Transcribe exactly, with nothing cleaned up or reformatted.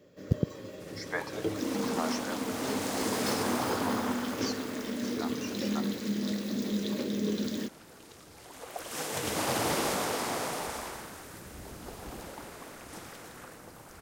Später ging die Talsperre des Islamischen Staates.